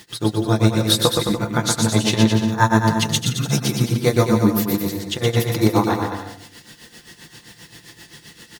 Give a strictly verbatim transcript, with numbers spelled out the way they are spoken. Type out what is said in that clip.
So why are you stopping procrastination and just making it get on with it? J F D I.